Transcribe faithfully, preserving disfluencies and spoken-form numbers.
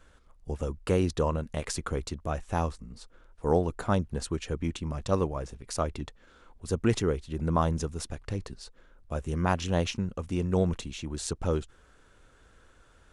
although gazed on and execrated by thousands, for all the kindness which her beauty might otherwise have excited was obliterated in the minds of the spectators by the imagination of the enormity she was supposed